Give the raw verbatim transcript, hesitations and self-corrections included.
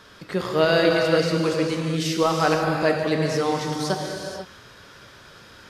Écureuil, les oiseaux, moi je mets des nichoirs à la campagne pour les mésanges et tout ça.